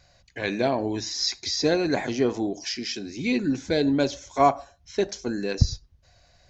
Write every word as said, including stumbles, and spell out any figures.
Ala ur tettekkes ara leḥǧab n uqcic d yir lfal ma teffeɣ tiṭ fell-as.